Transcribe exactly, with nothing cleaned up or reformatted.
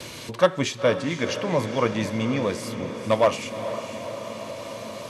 Вот как вы считаете, Игорь, что у нас в городе изменилось, на ваш